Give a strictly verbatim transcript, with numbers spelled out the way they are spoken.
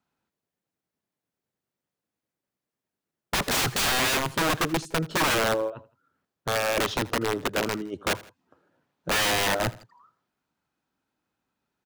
È un film che ho visto anch'io eh, recentemente da un amico. Eh,